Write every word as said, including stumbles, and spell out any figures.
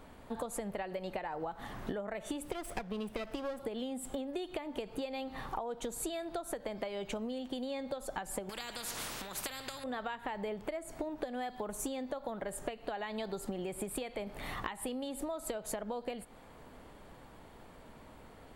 Banco Central de Nicaragua. Los registros administrativos del I N S S indican que tienen a ochocientos setenta y ocho mil quinientos asegurados, mostrando una baja del tres punto nueve por ciento con respecto al año dos mil diecisiete. Asimismo, se observó que el